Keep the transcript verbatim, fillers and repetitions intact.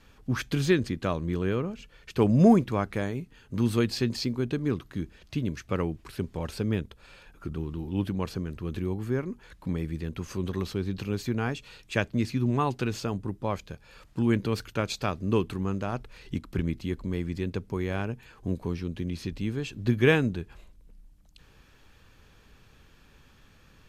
Os trezentos e tal mil euros estão muito aquém dos oitocentos e cinquenta mil que tínhamos para, o, por exemplo, o orçamento, do, do último orçamento do anterior governo, como é evidente o Fundo de Relações Internacionais, que já tinha sido uma alteração proposta pelo então Secretário de Estado noutro mandato e que permitia, como é evidente, apoiar um conjunto de iniciativas de grande